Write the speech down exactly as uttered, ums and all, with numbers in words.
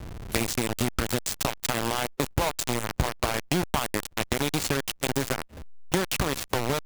A C M G presents Talk Time Live is brought to you in part by Viewfinders Identity Search and Design. Your choice for web